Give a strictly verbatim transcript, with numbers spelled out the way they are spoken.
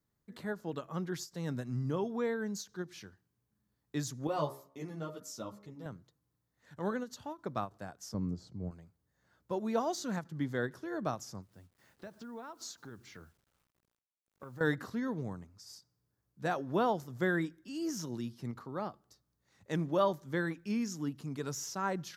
careful to understand that nowhere in Scripture is wealth in and of itself condemned. And we're going to talk about that some this morning. But we also have to be very clear about something, that throughout Scripture are very clear warnings that wealth very easily can corrupt, and wealth very easily can get us sidetracked